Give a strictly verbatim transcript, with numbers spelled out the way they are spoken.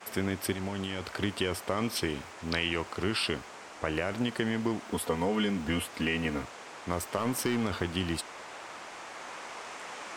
торжественной церемонии открытия станции на ее крыше полярниками был установлен бюст Ленина. На станции находились